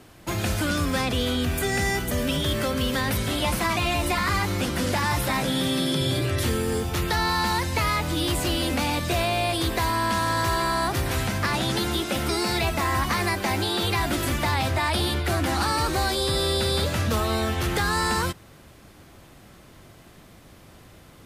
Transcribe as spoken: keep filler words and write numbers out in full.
ふんわり包み込みます。癒されちゃってください。ぎゅっと抱きしめていた。会いに来てくれたあなたにラブ伝えたいこの想い。もっと